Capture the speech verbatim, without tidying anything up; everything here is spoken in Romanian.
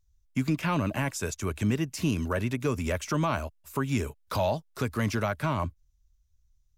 you can count on access to a committed team ready to go the extra mile for you. Call, click Grainger dot com,